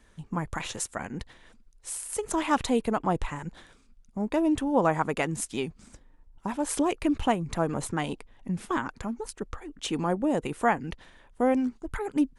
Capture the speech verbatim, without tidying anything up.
My precious friend, since I have taken up my pen, I'll go into all I have against you. I have a slight complaint I must make. In fact, I must reproach you, my worthy friend, for an apparently